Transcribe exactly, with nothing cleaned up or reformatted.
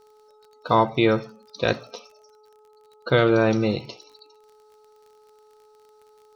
copy of that curve that I made.